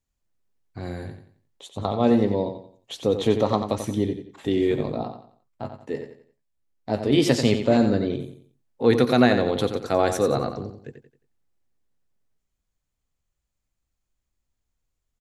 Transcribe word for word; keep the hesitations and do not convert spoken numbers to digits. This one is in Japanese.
はい。ちょっとあまりにも、ちょっと中途半端すぎるっていうのがあって、あといい写真いっぱいあるのに置いとかないのもちょっとかわいそうだなと思って。